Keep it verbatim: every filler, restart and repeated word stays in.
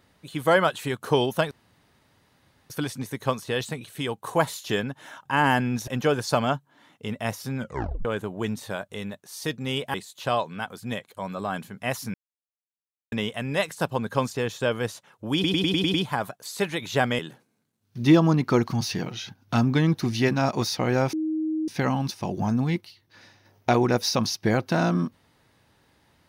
Thank you very much for your call. Thanks for listening to The Concierge. Thank you for your question, and enjoy the summer in Essen. Enjoy the winter in Sydney and Charlton. That was Nick on the line from Essen. And next up on the Concierge service, we have Cedric Jamil. Dear Monicol Concierge, I'm going to Vienna, Austria, France for one week. I will have some spare time.